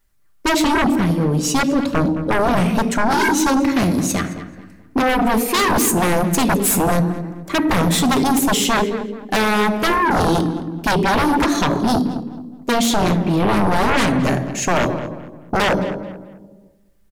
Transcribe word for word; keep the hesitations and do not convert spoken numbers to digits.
但是用法有一些不同，我们来逐一先看一下。那么 refuse 呢这个词呢，它表示的意思是，呃，当你给别人一个好意，但是呢，别人委婉的说 no。